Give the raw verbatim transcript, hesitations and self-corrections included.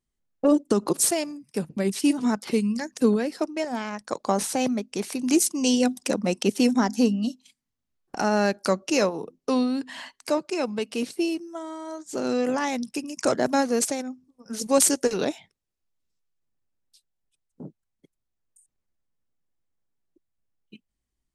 Ừ, tớ cũng xem kiểu mấy phim hoạt hình các thứ ấy, không biết là cậu có xem mấy cái phim Disney không, kiểu mấy cái phim hoạt hình ấy. Ờ, có kiểu ừ có kiểu mấy cái phim uh, The Lion King ấy, cậu đã bao giờ xem không? Vua sư tử ấy.